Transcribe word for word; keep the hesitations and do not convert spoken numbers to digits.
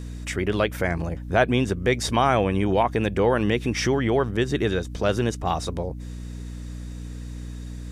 treated like family. That means a big smile when you walk in the door and making sure your visit is as pleasant as possible.